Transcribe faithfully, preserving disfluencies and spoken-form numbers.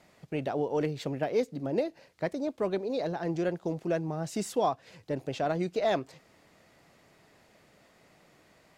didakwa oleh Hisham Rais di mana katanya program ini adalah anjuran kumpulan mahasiswa dan pensyarah U K M.